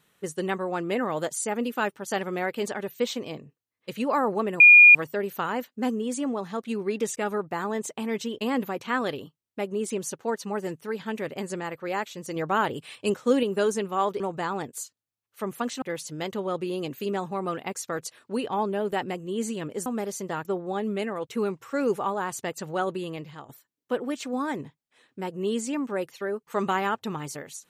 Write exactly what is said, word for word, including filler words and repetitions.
is the number one mineral that seventy-five percent of Americans are deficient in. If you are a woman over thirty-five, magnesium will help you rediscover balance, energy, and vitality. Magnesium supports more than three hundred enzymatic reactions in your body, including those involved in balance. From functional doctors to mental well-being and female hormone experts, we all know that magnesium is medicine doc, the one mineral to improve all aspects of well-being and health. But which one? Magnesium Breakthrough from Bioptimizers.